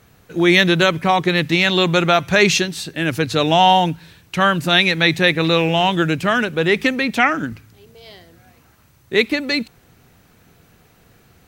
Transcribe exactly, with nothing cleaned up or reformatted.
We ended up talking at the end a little bit about patience, and if it's a long-term thing, it may take a little longer to turn it, but it can be turned. Amen. It can be